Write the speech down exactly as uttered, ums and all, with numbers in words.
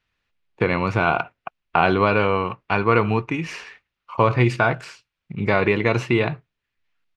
Tenemos a Álvaro, Álvaro Mutis, Jorge Isaacs, Gabriel García,